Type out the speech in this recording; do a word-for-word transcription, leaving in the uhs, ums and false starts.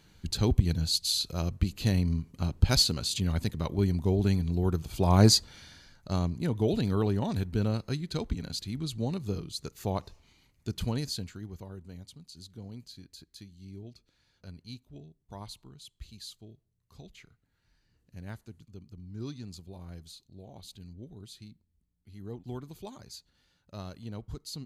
utopianists uh, became uh, pessimists. You know, I think about William Golding and Lord of the Flies. Um, you know, Golding early on had been a, a utopianist. He was one of those that thought the twentieth century, with our advancements, is going to, to, to yield an equal, prosperous, peaceful culture. And after the, the millions of lives lost in wars, he he wrote Lord of the Flies. Uh, you know, put some